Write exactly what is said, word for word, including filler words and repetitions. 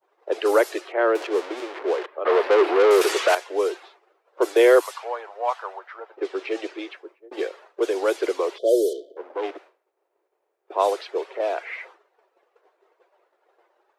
and directed Karen to a meeting point on a remote road in the backwoods. From there, McCoy and Walker were driven to Virginia Beach, Virginia, where they rented a motel room and mobile Pollocksville Cache.